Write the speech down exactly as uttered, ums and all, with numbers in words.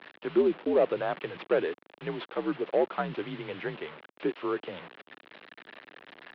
They really pulled out the napkin and spread it, and it was covered with all kinds of eating and drinking, fit for a king.